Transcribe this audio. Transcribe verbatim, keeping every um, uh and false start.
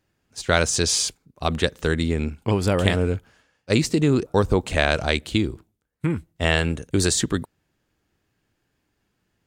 Stratasys Objet thirty in oh, is that right? Canada. I used to do OrthoCAD I Q, hmm. and it was a super